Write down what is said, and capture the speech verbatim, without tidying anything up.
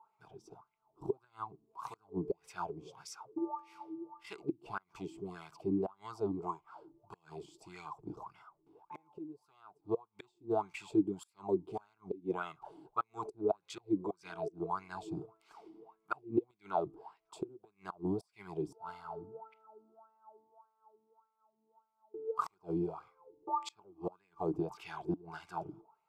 مرزا خدایم خودم بهتر میشناسم. خیلی کم پیش میاد که نمازم رو با اشتیاق بخونم. ممکنه ساعت‌ها بشینم پیش دوستام و گرم بگیرم و متوجه گذر زمان نشم، ولی نمیدونم چرا به نماز که میرسم خدایا چرا حال عبادت کردن ندارم.